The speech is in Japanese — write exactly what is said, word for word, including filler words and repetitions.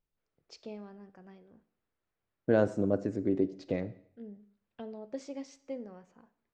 知見はなんかないの？フランスの街づくり的知見。うん。あの、私が知ってんのはさ、